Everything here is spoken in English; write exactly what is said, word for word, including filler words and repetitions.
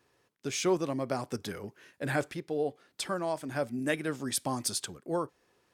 the show that I'm about to do and have people turn off and have negative responses to it, or